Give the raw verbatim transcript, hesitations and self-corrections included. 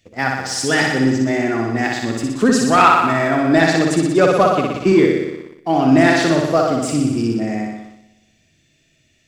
After slapping this man on national T V. Chris Rock, man, on national T V. Your fucking peer on national fucking T V, man.